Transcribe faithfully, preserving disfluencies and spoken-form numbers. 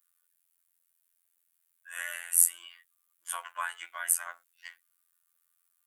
É, sim. Só por parte de pai, sabe?